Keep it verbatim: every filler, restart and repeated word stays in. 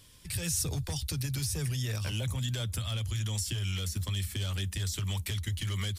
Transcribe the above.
Pécresse aux portes des Deux-Sèvres hier. La candidate à la présidentielle s'est en effet arrêtée à seulement quelques kilomètres